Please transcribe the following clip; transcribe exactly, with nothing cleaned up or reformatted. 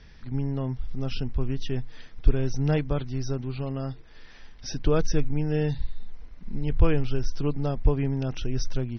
Gminną w naszym powiecie, która jest najbardziej zadłużona. Sytuacja gminy, nie powiem, że jest trudna, powiem inaczej, jest tragiczna.